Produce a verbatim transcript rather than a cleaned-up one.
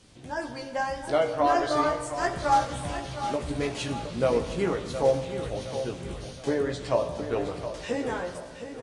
No windows, no privacy, no lights, no privacy. Not to mention no appearance from or to build. Where is time for building? Who knows?